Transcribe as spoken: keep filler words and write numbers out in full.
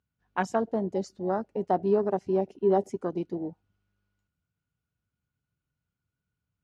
Azalpen testuak eta biografiak idatziko ditugu.